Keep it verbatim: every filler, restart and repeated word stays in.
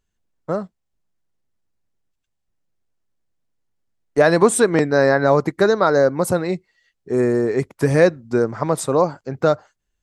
ها. يعني بص، من يعني لو هتتكلم على مثلا ايه، إيه، اجتهاد محمد صلاح، انت